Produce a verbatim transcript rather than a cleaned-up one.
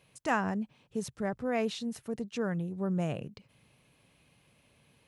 Done, his preparations for the journey were made.